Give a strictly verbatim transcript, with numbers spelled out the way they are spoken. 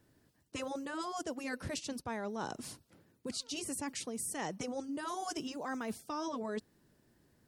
They will know that we are Christians by our love, which Jesus actually said. They will know that you are my followers